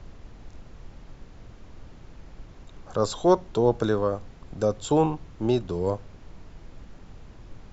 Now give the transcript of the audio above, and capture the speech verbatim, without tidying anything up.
расход топлива датсун мидо